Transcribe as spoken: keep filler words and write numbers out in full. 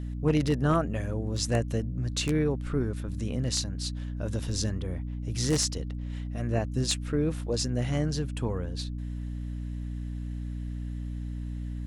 What he did not know was that the material proof of the innocence of the fazender existed, and that this proof was in the hands of Torres.